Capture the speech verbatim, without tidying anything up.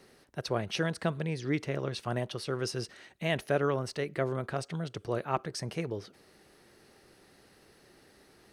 That's why insurance companies, retailers, financial services, and federal and state government customers deploy optics and cables.